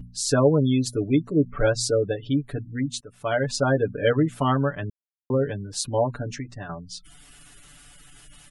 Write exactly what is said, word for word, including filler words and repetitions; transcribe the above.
Selwyn used the weekly press so that he could reach the fireside of every farmer and settler in the small country towns.